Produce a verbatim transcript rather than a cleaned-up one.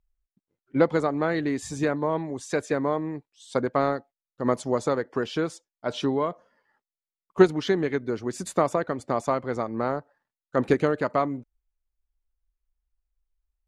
Là, présentement, il est sixième homme ou septième homme. Ça dépend comment tu vois ça avec Precious, Achiuwa. Chris Boucher mérite de jouer. Si tu t'en sers comme tu t'en sers présentement, comme quelqu'un capable